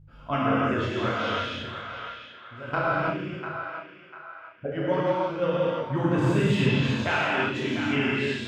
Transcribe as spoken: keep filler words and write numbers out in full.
under his direction. Have you brought your decisions captive to his